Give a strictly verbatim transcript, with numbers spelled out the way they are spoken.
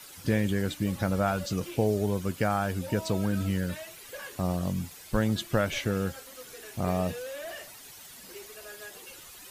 Danny Jacobs being kind of added to the fold of a guy who gets a win here, um, brings pressure, uh,